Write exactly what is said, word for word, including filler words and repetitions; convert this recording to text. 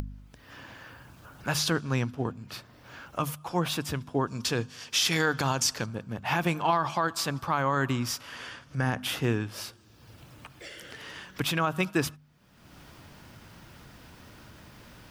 That's certainly important. Of course it's important to share God's commitment, having our hearts and priorities match his. But you know, I think this